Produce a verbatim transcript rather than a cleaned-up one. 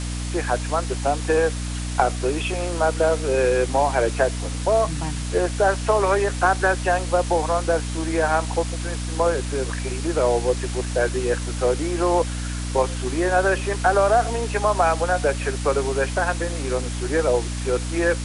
حتما به سمت افزایش این مبلغ ما حرکت کنیم. ما در سالهای قبل از جنگ و بحران در سوریه هم خب میتونستیم ما خیلی روابط گسترده اقتصادی رو با سوریه نداشتیم، علیرغم این که ما معمولا در چهل سال گذشته هم بین ایران و سوریه روابط سیاسی